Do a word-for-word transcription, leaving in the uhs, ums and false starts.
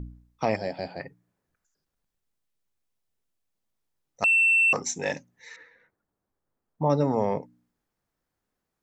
はいはいはいはい。なんですね。まあでも